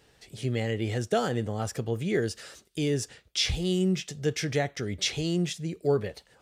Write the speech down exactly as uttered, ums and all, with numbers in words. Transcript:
humanity has done in the last couple of years is changed the trajectory, changed the orbit